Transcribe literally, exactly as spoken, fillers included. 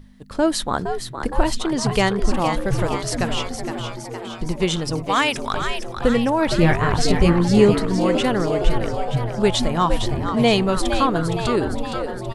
A close one, the question is again put off for further discussion. The division is a wide one. The minority are asked if they will yield to the more general opinion, which they often, nay, most commonly do.